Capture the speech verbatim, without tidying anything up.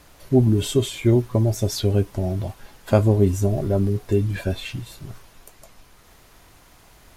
Troubles sociaux commencent à se répandre, favorisant la montée du fascisme.